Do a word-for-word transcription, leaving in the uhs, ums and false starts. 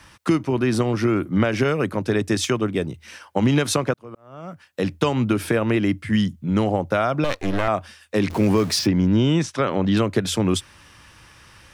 que pour des enjeux majeurs et quand elle était sûre de le gagner. En dix-neuf cent quatre-vingt-un, elle tente de fermer les puits non rentables et là, elle convoque ses ministres en disant quelles sont nos